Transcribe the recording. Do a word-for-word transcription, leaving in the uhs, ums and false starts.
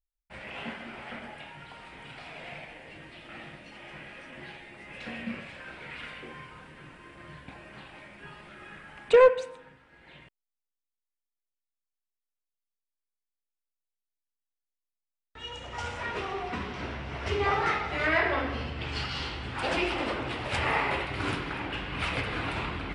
Chirps!